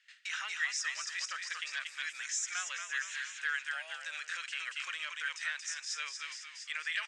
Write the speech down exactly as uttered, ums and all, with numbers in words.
Be hungry, so once we start cooking that food and they smell it, they're they're involved in the cooking or putting up their tents, and so, you know, they don't